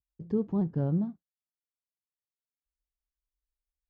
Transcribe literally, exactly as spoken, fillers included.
point com